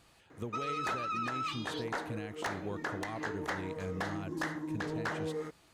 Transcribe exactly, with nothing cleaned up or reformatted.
The ways that nation states can actually work cooperatively and not contentious.